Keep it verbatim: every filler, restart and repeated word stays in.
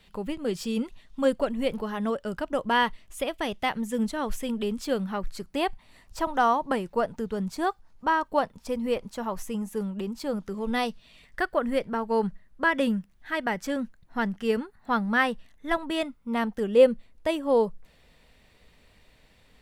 covid mười chín, mười quận huyện của Hà Nội ở cấp độ ba sẽ phải tạm dừng cho học sinh đến trường học trực tiếp. Trong đó, bảy quận từ tuần trước, ba quận trên huyện cho học sinh dừng đến trường từ hôm nay. Các quận huyện bao gồm Ba Đình, Hai Bà Trưng, Hoàn Kiếm, Hoàng Mai, Long Biên, Nam Từ Liêm, Tây Hồ,